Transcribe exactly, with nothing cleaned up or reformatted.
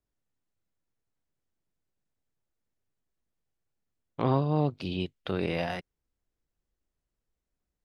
Oh gitu ya.